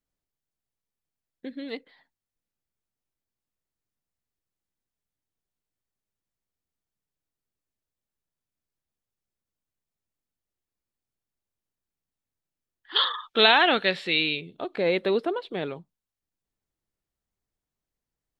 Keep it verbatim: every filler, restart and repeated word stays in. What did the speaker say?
Ujú. Claro que sí. Ok, ¿te gusta Marshmello?